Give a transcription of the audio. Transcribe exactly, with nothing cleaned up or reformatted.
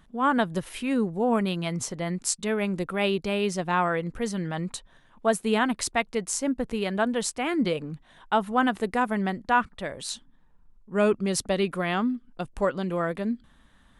One of the few warning incidents during the grey days of our imprisonment was the unexpected sympathy and understanding of one of the government doctors, wrote Miss Betty Graham of Portland, Oregon.